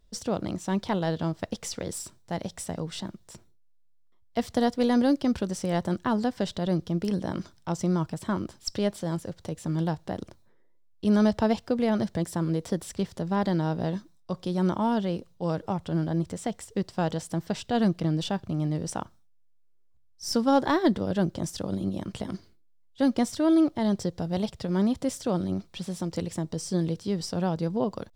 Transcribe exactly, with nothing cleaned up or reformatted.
strålning, så han kallade dem för X-rays, där X är okänt. Efter att Wilhelm Röntgen producerat den allra första röntgenbilden av sin makas hand spred sig hans upptäckt som en löpeld. Inom ett par veckor blev han uppmärksammad i tidskrifter världen över, och i januari år arton nittiosex utfördes den första röntgenundersökningen i U S A. Så vad är då röntgenstrålning egentligen? Röntgenstrålning är en typ av elektromagnetisk strålning, precis som till exempel synligt ljus och radiovågor,